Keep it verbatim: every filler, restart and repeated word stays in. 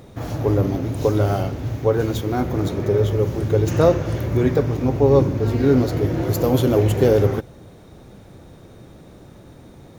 con la, con la Guardia Nacional, con la Secretaría de Seguridad Pública del Estado, y ahorita pues no puedo decirles más que estamos en la búsqueda de lo que